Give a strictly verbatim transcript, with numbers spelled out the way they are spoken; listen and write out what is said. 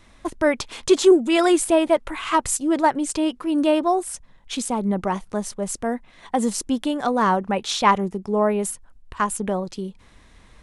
"Cuthbert, did you really say that perhaps you would let me stay at Green Gables?" she said in a breathless whisper, as if speaking aloud might shatter the glorious possibility.